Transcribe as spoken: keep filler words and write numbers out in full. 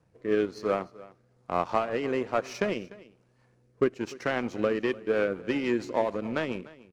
is uh, uh, Ha'eli Hashem, which is translated, uh, these are the names.